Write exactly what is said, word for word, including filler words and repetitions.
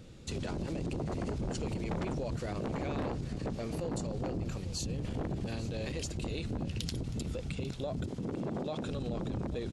too dynamic. I'm just going to give you a brief walk around the car. Um, full tour will be coming soon. And uh, here's the key. Flip key, lock, lock and unlock and boot.